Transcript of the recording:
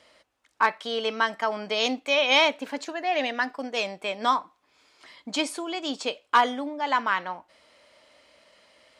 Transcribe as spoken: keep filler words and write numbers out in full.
A chi le manca un dente, eh, ti faccio vedere, mi manca un dente, no. Gesù le dice allunga la mano.